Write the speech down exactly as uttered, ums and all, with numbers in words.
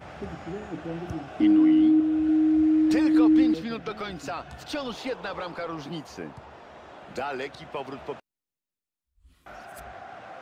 Inui. Tylko pięć minut do końca. Wciąż jedna bramka różnicy. Daleki powrót po